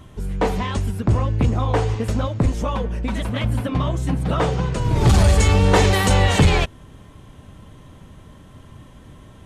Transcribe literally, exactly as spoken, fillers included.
His house is a broken home, there's no control, he just lets his emotions go.